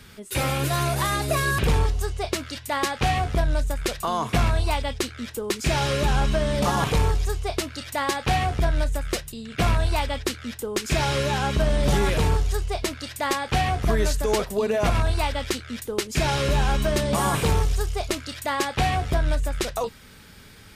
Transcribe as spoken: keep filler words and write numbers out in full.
その後突然来たデートの誘い、今夜がきっと勝負よ。突然来たデートの誘い、今夜がきっと勝負よ。突然来たデートの誘い、今夜がきっと勝負よ。突然来たデートの誘い